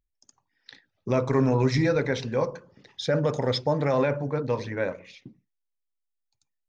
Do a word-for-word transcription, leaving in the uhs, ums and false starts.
La cronologia d'aquest lloc sembla correspondre a l'època dels ibers.